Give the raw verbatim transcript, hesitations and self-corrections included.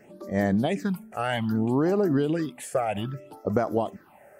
And Nathan, I'm really, really excited about what